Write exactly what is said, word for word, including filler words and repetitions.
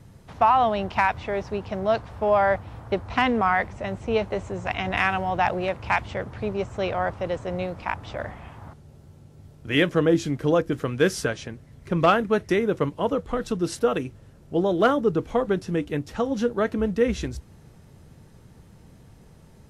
Following captures, we can look for the pen marks and see if this is an animal that we have captured previously or if it is a new capture. The information collected from this session, combined with data from other parts of the study, will allow the department to make intelligent recommendations